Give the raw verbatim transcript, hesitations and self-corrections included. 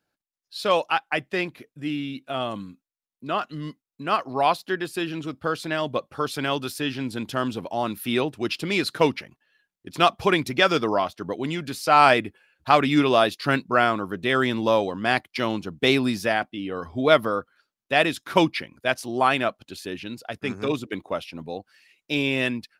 So I, I think the um, not not roster decisions with personnel, but personnel decisions in terms of on field, which to me is coaching. It's not putting together the roster, but when you decide how to utilize Trent Brown or Vidarian Lowe or Mac Jones or Bailey Zappi or whoever, that is coaching. That's lineup decisions. I think mm-hmm. those have been questionable. And